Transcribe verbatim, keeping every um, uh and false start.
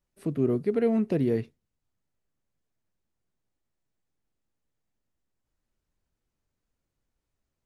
Futuro, ¿qué preguntaríais?